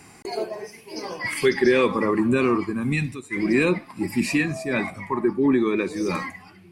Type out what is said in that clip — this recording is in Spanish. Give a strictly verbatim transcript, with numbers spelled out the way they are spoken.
Fue creado para brindar ordenamiento, seguridad y eficiencia al transporte público de la ciudad.